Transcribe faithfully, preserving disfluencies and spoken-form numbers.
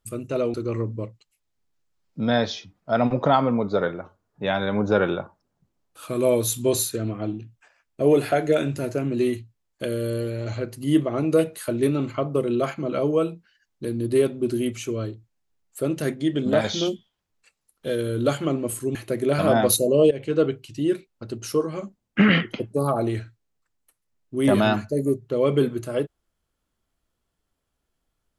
فانت لو تجرب برضه. ماشي، انا ممكن اعمل موتزاريلا، يعني موتزاريلا. خلاص بص يا معلم، اول حاجة انت هتعمل ايه؟ آه هتجيب عندك، خلينا نحضر اللحمة الاول لان ديت بتغيب شوية. فانت هتجيب اللحمة، ماشي. آه اللحمة المفروم محتاج لها تمام. بصلاية كده بالكتير، هتبشرها وتحطها عليها. تمام. وهنحتاج التوابل بتاعتها.